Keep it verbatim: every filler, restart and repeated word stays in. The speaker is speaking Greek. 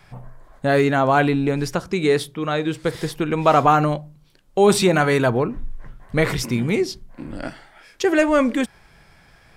Δηλαδή να βάλει λίγο τις τακτικές του, να δει τους παίχτες του λίγο παραπάνω, όσοι είναι available μέχρι στιγμής. Και βλέπουμε ποιος